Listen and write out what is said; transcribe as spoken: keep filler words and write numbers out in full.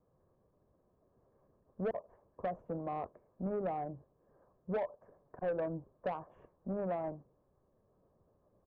What, question mark, new line. What, colon, dash, new line.